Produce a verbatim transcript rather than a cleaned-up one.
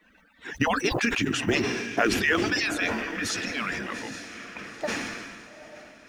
You will introduce me as the amazing Mysterio.